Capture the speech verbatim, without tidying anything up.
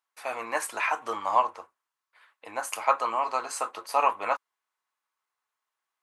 فاهم؟ الناس لحد النهارده، الناس لحد النهارده لسه بتتصرّف بنفس